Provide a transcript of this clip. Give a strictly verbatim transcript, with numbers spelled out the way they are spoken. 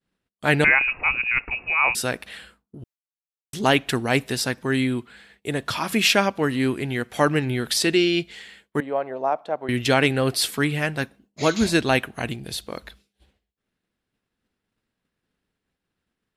I know it's like, like to write this? Like, were you in a coffee shop? Were you in your apartment in New York City? Were you on your laptop? Were you jotting notes freehand? Like, what was it like writing this book?